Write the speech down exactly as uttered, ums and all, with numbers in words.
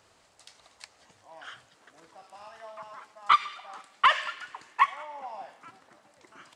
Muista paljon laittaa.